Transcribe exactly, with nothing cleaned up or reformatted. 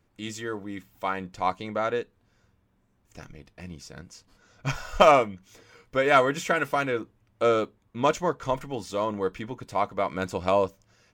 easier we find talking about it. If that made any sense. um, but yeah, we're just trying to find a, a much more comfortable zone where people could talk about mental health